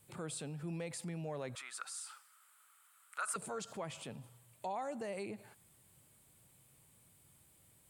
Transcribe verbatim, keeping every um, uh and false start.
person who makes me more like Jesus? That's the first question. Are they